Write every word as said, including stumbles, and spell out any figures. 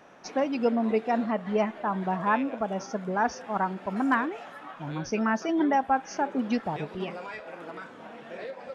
Saya juga memberikan hadiah tambahan kepada sebelas orang pemenang yang masing-masing mendapat satu juta rupiah.